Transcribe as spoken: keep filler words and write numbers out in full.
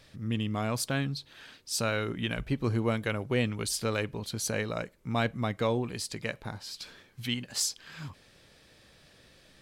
mini milestones. So, you know, people who weren't going to win were still able to say, like, my, my goal is to get past Venus.